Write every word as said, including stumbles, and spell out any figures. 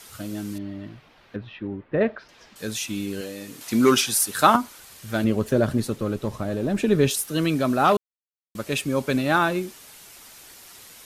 העניין איזשהו טקסט, איזושהי תמלול של שיחה, ואני רוצה להכניס אותו לתוך ה-אל אל אם שלי, ויש סטרימינג גם לאודיו, מבקש מ-OpenAI,